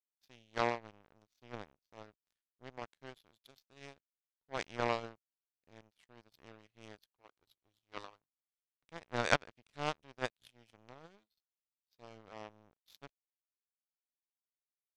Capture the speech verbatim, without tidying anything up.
see yellow in, in the ceiling. So where my cursor is just there, quite yellow, and through this area here, it's quite this is yellow. Okay, now if you can't do that, just use your nose. So um, sniff